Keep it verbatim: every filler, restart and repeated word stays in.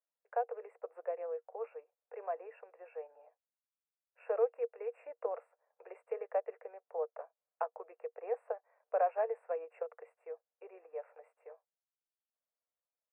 скатывались под загорелой кожей при малейшем движении. Широкие плечи и торс блестели капельками пота, а кубики пресса поражали своей четкостью и рельефностью.